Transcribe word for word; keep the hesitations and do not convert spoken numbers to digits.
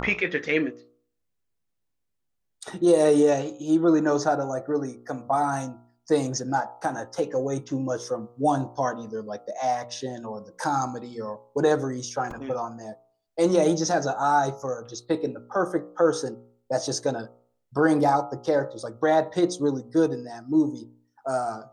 peak entertainment. Yeah, yeah, he really knows how to like really combine things and not kind of take away too much from one part, either like the action or the comedy or whatever he's trying to mm-hmm. put on there. And yeah, he just has an eye for just picking the perfect person that's just gonna bring out the characters. Like Brad Pitt's really good in that movie. Uh,